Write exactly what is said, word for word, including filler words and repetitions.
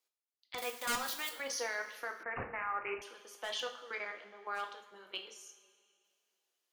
An acknowledgement reserved for personalities with a special career in the world of movies.